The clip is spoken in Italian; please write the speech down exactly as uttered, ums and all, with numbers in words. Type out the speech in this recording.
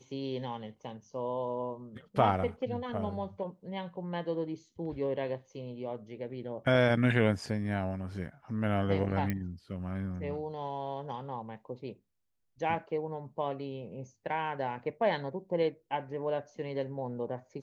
sì, no, nel senso, ma Impara, perché non hanno impara. molto neanche un metodo di studio i ragazzini di oggi, capito? Eh, noi ce lo insegnavano, sì, almeno E all'epoca mia, infatti, insomma. io se non- uno, no, no, ma è così. Già che uno un po' lì in strada, che poi hanno tutte le agevolazioni del mondo, ti